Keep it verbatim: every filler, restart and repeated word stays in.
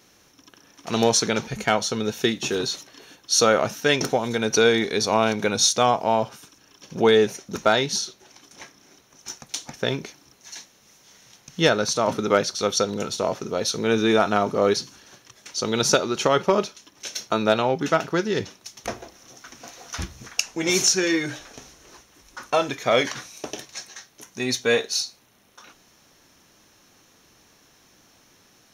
and I'm also going to pick out some of the features. So I think what I'm going to do is I'm going to start off with the base, I think. Yeah, let's start off with the base because I've said I'm going to start off with the base. So I'm going to do that now, guys. So I'm going to set up the tripod and then I'll be back with you. We need to undercoat these bits